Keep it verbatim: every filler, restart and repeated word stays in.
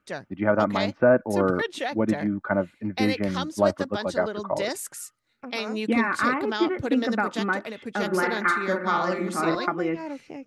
Did you have that okay. mindset, or what did you kind of envision? And it comes life with a bunch like of little discs, uh-huh. and you yeah, can take I them out, put them in the projector, and it projects it onto your wall or your ceiling. Probably oh God, okay.